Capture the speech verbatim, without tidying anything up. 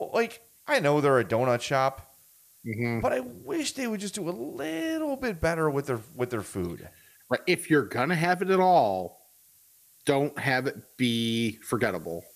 like, I know they're a donut shop, mm-hmm. but I wish they would just do a little bit better with their with their food. Right. If you're gonna have it at all, don't have it be forgettable.